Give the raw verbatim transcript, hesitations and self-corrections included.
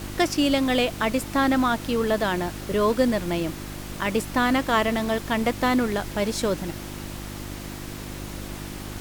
ഉറക്കശീലങ്ങളെ അടിസ്ഥാനമാക്കിയുള്ളതാണ് രോഗനിർണയം, അടിസ്ഥാന കാരണങ്ങൾ കണ്ടെത്താനുള്ള പരിശോധന.